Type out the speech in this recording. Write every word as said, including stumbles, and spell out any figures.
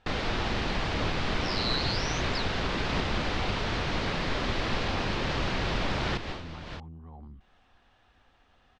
my own room.